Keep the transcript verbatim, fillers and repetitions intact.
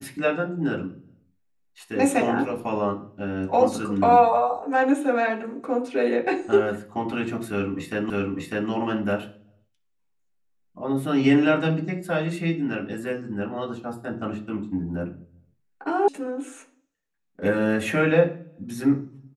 eskilerden dinlerim. İşte Mesela kontra falan. E, old kontra school. dinlerim. Aa, ben de severdim kontrayı. Evet, kontrayı çok severim. İşte, işte Norm Ender. Ondan sonra yenilerden bir tek sadece şey dinlerim. Ezel dinlerim. Ona da şahsen tanıştığım için dinlerim. Aa, yaptınız. Ee, şöyle bizim